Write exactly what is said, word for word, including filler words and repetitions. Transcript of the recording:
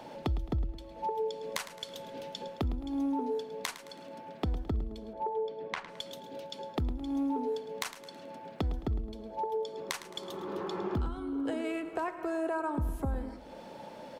I'm laid back, but I don't front.